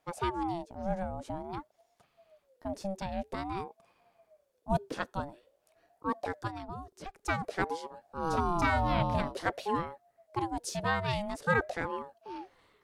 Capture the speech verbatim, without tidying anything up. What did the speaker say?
세 분이 이제 우르르 오시거든요. 그럼 진짜 일단은 옷 다 꺼내. 옷 다 꺼내고 책장 다 뒤집어. 책장을 그냥 다 비워요. 그리고 집안에 있는 서랍 다 비워.